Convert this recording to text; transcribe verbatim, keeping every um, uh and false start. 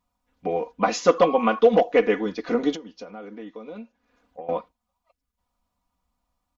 뭐 맛있었던 것만 또 먹게 되고 이제 그런 게 좀 있잖아. 근데 이거는 어,